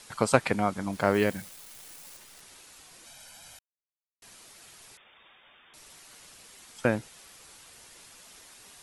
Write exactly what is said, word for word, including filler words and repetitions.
Las cosas que no, que nunca vienen. Sí.